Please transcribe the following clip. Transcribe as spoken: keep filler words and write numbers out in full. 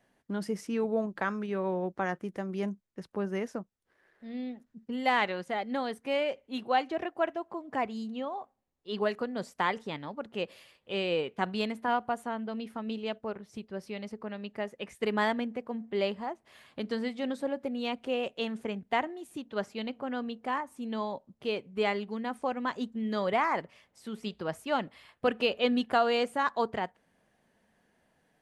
No sé si hubo un cambio para ti también después de eso. Mm, claro, o sea, no, es que igual yo recuerdo con cariño, igual con nostalgia, ¿no? Porque eh, también estaba pasando mi familia por situaciones económicas extremadamente complejas, entonces yo no solo tenía que enfrentar mi situación económica, sino que de alguna forma ignorar su situación, porque en mi cabeza otra